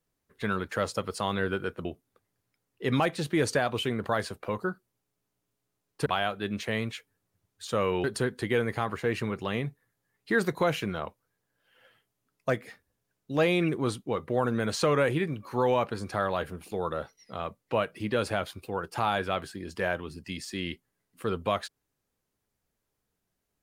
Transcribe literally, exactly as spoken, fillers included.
generally trust stuff that's on there that, that the it might just be establishing the price of poker. To buyout didn't change. So to, to get in the conversation with Lane, here's the question though. Like Lane was what born in Minnesota. He didn't grow up his entire life in Florida, uh, but he does have some Florida ties. Obviously his dad was a D C for the Bucks.